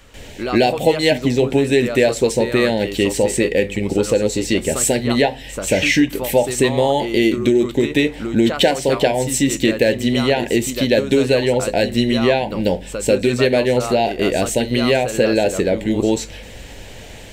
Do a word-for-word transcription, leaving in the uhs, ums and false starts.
La première qu'ils ont posée, le T A soixante et un, qui est censé être une grosse alliance aussi avec un cinq milliards, ça chute forcément. Et de l'autre côté, le K cent quarante-six qui était à dix milliards, est-ce qu'il a deux alliances à dix milliards? Non, sa deuxième alliance là est à cinq milliards, celle-là c'est la plus grosse.